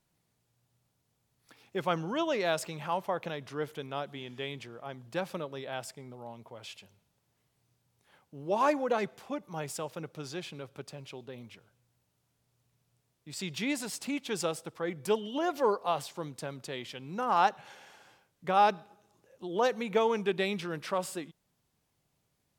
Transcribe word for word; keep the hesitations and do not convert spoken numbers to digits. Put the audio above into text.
If I'm really asking how far can I drift and not be in danger, I'm definitely asking the wrong question. Why would I put myself in a position of potential danger? You see, Jesus teaches us to pray, deliver us from temptation, not, God, let me go into danger and trust that